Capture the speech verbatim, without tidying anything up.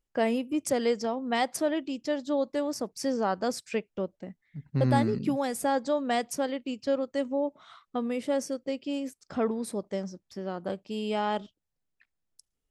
कहीं भी चले जाओ, मैथ्स वाले टीचर जो होते हैं वो सबसे ज्यादा स्ट्रिक्ट होते हैं। पता नहीं हम्म। क्यों ऐसा, जो मैथ्स वाले टीचर होते हैं वो हमेशा ऐसे होते हैं कि खड़ूस होते हैं सबसे ज्यादा, कि यार